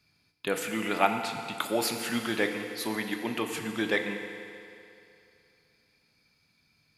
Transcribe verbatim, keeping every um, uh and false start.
Der Flügelrand, die großen Flügeldecken sowie die Unterflügeldecken